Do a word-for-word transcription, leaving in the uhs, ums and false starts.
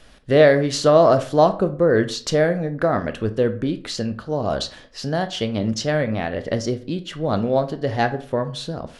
There he saw a flock of birds tearing a garment with their beaks and claws, snatching and tearing at it as if each one wanted to have it for himself.